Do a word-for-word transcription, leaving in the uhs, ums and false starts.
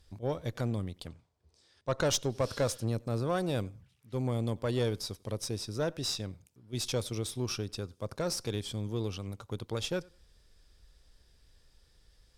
о экономике. Пока что у подкаста нет названия. Думаю, оно появится в процессе записи. Вы сейчас уже слушаете этот подкаст, скорее всего, он выложен на какой-то площадке.